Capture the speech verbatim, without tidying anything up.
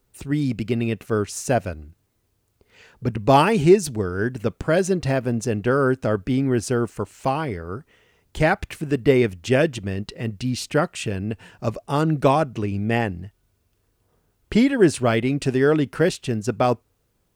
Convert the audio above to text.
three, beginning at verse seven. But by his word, the present heavens and earth are being reserved for fire, kept for the day of judgment and destruction of ungodly men. Peter is writing to the early Christians about